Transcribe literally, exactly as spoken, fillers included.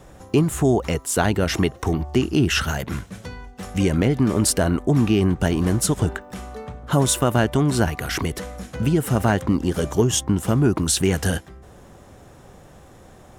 info at seigerschmidt punkt de schreiben. Wir melden uns dann umgehend bei Ihnen zurück. Hausverwaltung Seigerschmidt. Wir verwalten Ihre größten Vermögenswerte.